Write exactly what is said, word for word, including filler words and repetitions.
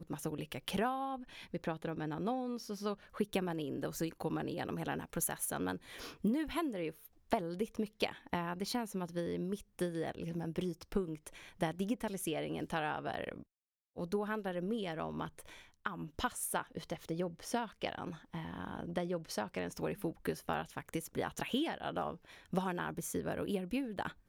massa olika krav. Vi pratar om en annons och så skickar man in det och så går man igenom hela den här processen. Men nu händer det ju väldigt mycket. Det känns som att vi är mitt i liksom en brytpunkt där digitaliseringen tar över. Och då handlar det mer om att anpassa utefter jobbsökaren. Där jobbsökaren står i fokus för att faktiskt bli attraherad av vad har en arbetsgivare att erbjuda.